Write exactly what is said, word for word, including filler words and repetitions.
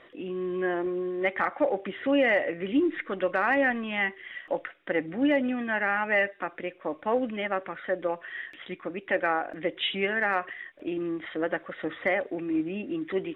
in nekako opisuje vilinsko dogajanje ob prebujanju narave, pa preko pol dneva, pa vse do slikovitega večera in seveda, ko se vse umiri in tudi